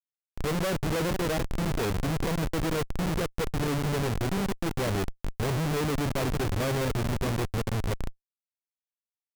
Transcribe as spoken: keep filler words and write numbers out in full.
সোমবার দিবাগত রাত তিনটায় বিলিকন উপজেলার তিনচাত্রা ইউনিয়নের গোবিন্দপুর গ্রামে নদী মৌলভীর বাড়িতে ভয়াবহ অগ্নিকাণ্ডের ঘটনা ঘটে।